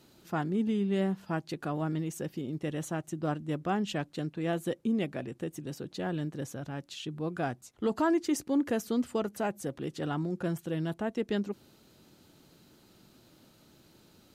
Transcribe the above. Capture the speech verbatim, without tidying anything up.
familiile, face ca oamenii să fie interesați doar de bani și accentuează inegalitățile sociale între săraci și bogați. Localnicii spun că sunt forțați să plece la muncă în străinătate pentru